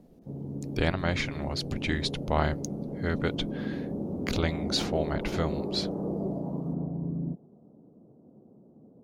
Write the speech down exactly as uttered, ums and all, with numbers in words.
The animation was produced by Herbert Kling's Format Films.